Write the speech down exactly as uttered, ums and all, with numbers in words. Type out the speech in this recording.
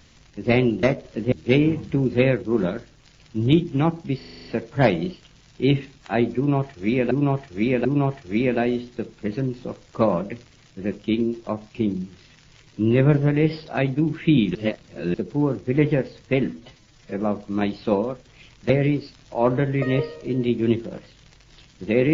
then that they to their ruler need not be surprised if I do not realize, do not realize, do not realize the presence of God, the King of Kings. Nevertheless, I do feel that the poor villagers felt about my sore. There is orderliness in the universe. There is